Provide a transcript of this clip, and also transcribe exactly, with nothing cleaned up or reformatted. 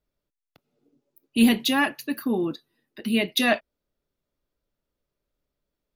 He had jerked the cord, but he had jerked